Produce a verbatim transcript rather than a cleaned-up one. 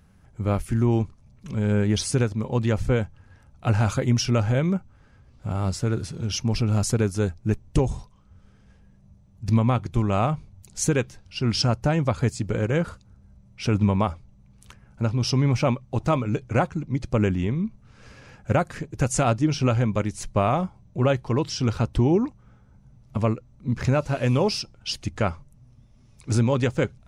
ואפילו יש סרט מאוד יפה על החיים שלהם. הסרט, שמו של הסרט זה לתוך דממה גדולה, סרט של שעתיים וחצי בערך של דממה. אנחנו שומעים שם אותם רק מתפללים, רק את הצעדים שלהם ברצפה, אולי קולות של חתול, אבל מבחינת האנוש, שתיקה. וזה מאוד יפה.